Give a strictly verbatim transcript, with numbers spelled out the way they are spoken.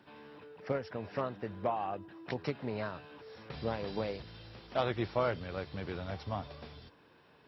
first confronted Bob, who kicked me out right away. I think he fired me like maybe the next month.